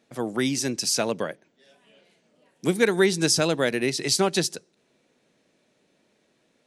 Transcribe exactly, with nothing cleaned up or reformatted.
have a reason to celebrate. We've got a reason to celebrate it. It's, it's not just